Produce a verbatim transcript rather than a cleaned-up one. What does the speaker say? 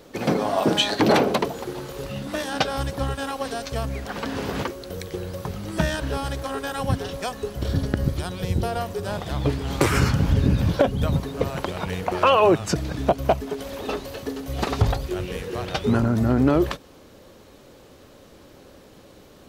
Oh, she's gonna... Out! No, no, no.